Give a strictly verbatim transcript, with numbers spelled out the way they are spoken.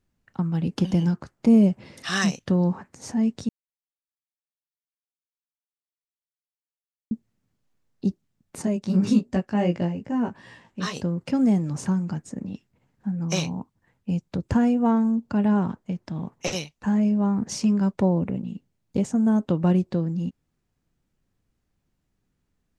あんまり行けてなくて、はい。えっと、最近い、最近に行った海外が、えっはい。と、去年のさんがつに、あええ、の、えっと、台湾から、えっと、ええ、台湾、シンガポールに、で、その後バリ島に